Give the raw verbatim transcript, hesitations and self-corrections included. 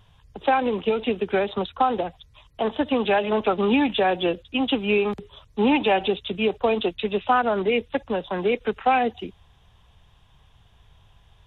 found him guilty of the gross misconduct, and sitting judgment of new judges, interviewing new judges to be appointed to decide on their fitness and their propriety.